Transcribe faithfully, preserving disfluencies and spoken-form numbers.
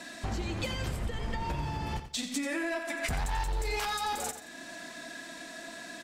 She used to know. She didn't have to cut me off.